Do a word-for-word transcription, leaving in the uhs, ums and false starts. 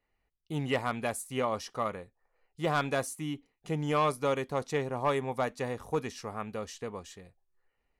این یه همدستی آشکاره، یه همدستی که نیاز داره تا چهره‌های موجه خودش رو هم داشته باشه.